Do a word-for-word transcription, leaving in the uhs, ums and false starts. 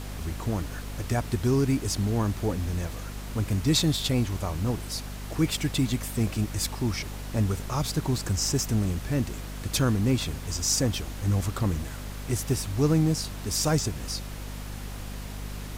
every corner. Adaptability is more important than ever. When conditions change without notice, quick strategic thinking is crucial. And with obstacles consistently impending, determination is essential in overcoming them. It's this willingness, decisiveness,